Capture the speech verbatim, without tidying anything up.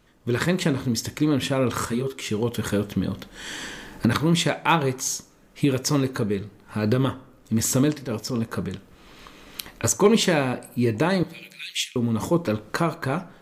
ולכן כשאנחנו מסתכלים למשל על חיות כשרות וחיות טמאות, אנחנו רואים שהארץ היא רצון לקבל, האדמה, היא מסמלת את הרצון לקבל. אז כל מי שהידיים והרגליים שלו מונחות על קרקע,